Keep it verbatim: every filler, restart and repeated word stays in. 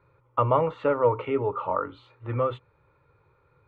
Among several cable cars, the most